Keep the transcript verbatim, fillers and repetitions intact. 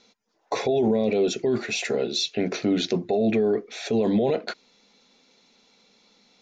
Colorado's orchestras include the Boulder Philharmonic,